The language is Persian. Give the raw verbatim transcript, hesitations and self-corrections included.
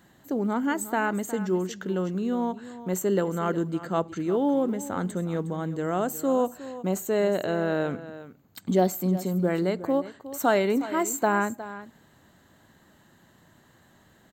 مثل اونها هستن، مثل جورج کلونی و مثل لئوناردو دیکاپریو، مثل آنتونیو باندراس و مثل جاستین تیمبرلیک و سایرین هستن.